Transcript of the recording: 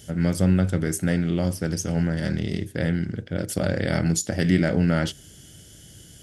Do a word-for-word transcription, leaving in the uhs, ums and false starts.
ما ظنك باثنين الله ثالثهما، يعني فاهم؟ ف- يعني مستحيل يلاقونا.